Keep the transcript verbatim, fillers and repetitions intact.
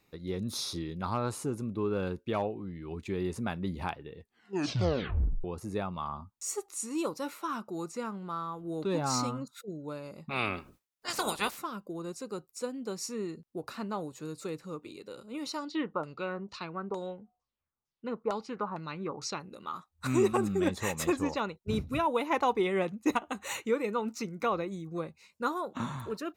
延迟，然后设这么多的标语，我觉得也是蛮厉害的。嗯，我是这样吗？是只有在法国这样吗？我不清楚欸。嗯。但是我觉得法国的这个真的是我看到我觉得最特别的，因为像日本跟台湾都那个标志都还蛮友善的嘛。嗯，没错没错，就是叫你你不要危害到别人，这样有点那种警告的意味。然后我觉得